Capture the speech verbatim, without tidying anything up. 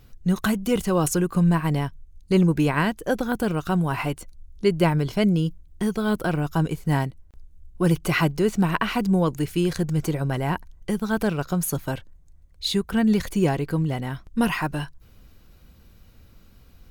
نقدر تواصلكم معنا. للمبيعات اضغط الرقم واحد، للدعم الفني اضغط الرقم اثنان، وللتحدث مع أحد موظفي خدمة العملاء اضغط الرقم صفر. شكراً لاختياركم لنا. مرحبا.